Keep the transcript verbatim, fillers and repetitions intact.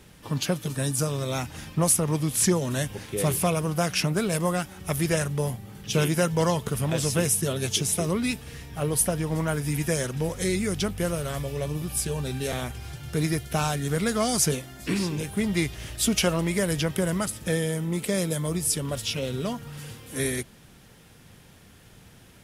Concerto organizzato dalla nostra produzione, okay. Farfalla Production dell'epoca, a Viterbo, c'è la Viterbo Rock, famoso eh sì. festival che c'è stato lì allo stadio comunale di Viterbo, e io e Giampiero eravamo con la produzione lì a, per i dettagli, per le cose, sì. E quindi su c'erano Michele, Giampiero e Mar- eh, Michele, Maurizio e Marcello. Eh,